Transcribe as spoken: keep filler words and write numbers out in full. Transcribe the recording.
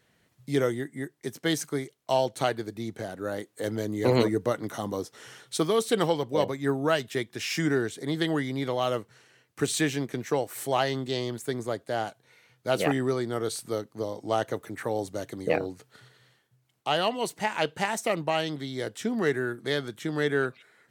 you know, you're, you're, it's basically all tied to the D-pad, right? And then you have mm-hmm. your button combos. So those tend to hold up well, yeah. but you're right, Jake, the shooters, anything where you need a lot of precision control, flying games, things like that, that's yeah. where you really notice the, the lack of controls back in the yeah. old. I almost, pa- I passed on buying the uh, Tomb Raider. They had the Tomb Raider